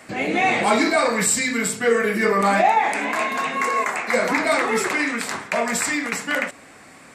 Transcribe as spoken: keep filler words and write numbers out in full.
Amen. Oh, you got to receive the Spirit in here tonight. Yeah, yeah, we got to receive a receiving spirit.